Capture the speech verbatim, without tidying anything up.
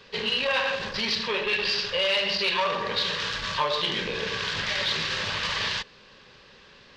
Here, these crickets and say how to I was stimulated.